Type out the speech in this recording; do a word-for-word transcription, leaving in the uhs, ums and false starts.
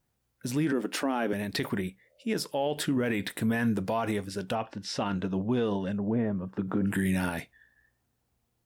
As leader of a tribe in antiquity, he is all too ready to commend the body of his adopted son to the will and whim of the good Green Eye.